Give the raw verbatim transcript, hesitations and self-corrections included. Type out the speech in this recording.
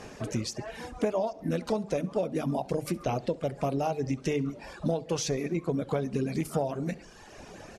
artisti. Però nel contempo abbiamo approfittato per parlare di temi molto seri come quelli delle riforme,